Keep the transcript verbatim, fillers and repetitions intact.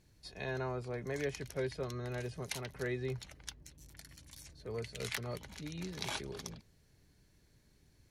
and I was like, maybe I should post something, and then I just went kind of crazy. So let's open up these and see what we